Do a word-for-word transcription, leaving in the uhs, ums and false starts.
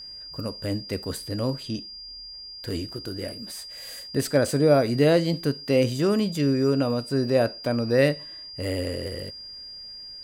このペンテコステの日ということであります。ですからそれはユダヤ人にとって非常に重要な祭りであったので、え